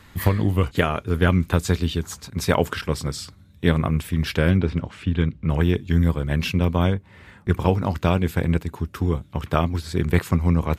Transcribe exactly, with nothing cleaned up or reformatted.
von Uwe? Ja, also wir haben tatsächlich jetzt ein sehr aufgeschlossenes Ehrenamt an vielen Stellen. Da sind auch viele neue, jüngere Menschen dabei. Wir brauchen auch da eine veränderte Kultur. Auch da muss es eben weg von Honorar